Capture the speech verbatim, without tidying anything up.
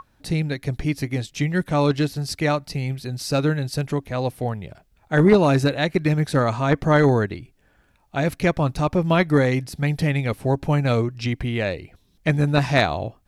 team that competes against junior colleges and scout teams in Southern and Central California. I realize that academics are a high priority. I have kept on top of my grades, maintaining a four point oh G P A. And then the how.